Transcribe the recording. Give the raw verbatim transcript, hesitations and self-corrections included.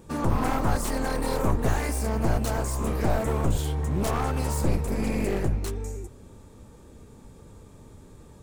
Мама сильно не ругайся на нас, мы хорошие, но не святые.